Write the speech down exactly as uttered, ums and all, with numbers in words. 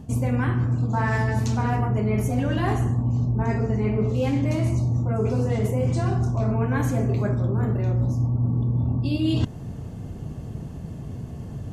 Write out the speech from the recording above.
sistema van, van a contener células, van a contener nutrientes, productos de desecho, hormonas y anticuerpos, ¿no? Entre otros. Y